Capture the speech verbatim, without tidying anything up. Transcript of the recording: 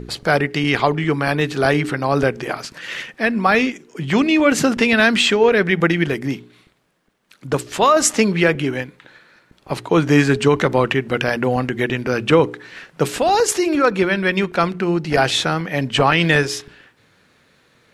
prosperity, how do you manage life and all that they ask. And my universal thing, and I'm sure everybody will agree, the first thing we are given, of course there is a joke about it, but I don't want to get into the joke. The first thing you are given when you come to the ashram and join as